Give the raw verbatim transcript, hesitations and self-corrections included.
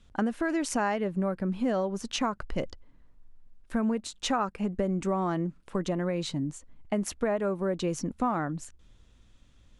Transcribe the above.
On the further side of Norcombe Hill was a chalk pit, from which chalk had been drawn for generations and spread over adjacent farms.